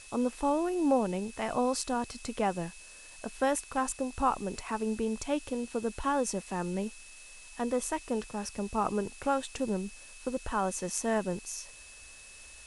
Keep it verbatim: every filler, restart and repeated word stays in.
On the following morning they all started together, a first-class compartment having been taken for the Palliser family, and a second-class compartment close to them for the Palliser servants.